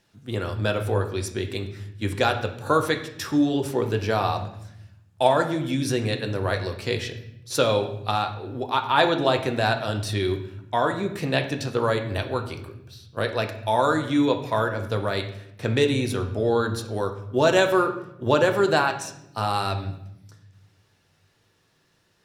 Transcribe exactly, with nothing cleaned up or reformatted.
you know, metaphorically speaking. You've got the perfect tool for the job. Are you using it in the right location? So uh, I would liken that unto, are you connected to the right networking groups, right? Like, are you a part of the right committees or boards or whatever, whatever that, um,